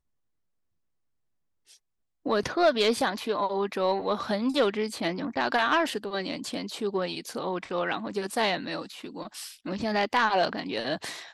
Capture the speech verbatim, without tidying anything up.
我特别想去欧洲，我很久之前就大概二十多年前去过一次欧洲，然后就再也没有去过。我现在大了，感觉